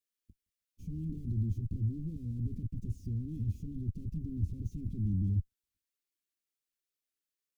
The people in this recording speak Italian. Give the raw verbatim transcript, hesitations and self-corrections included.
Sono in grado di sopravvivere alla decapitazione e sono dotati di una forza incredibile.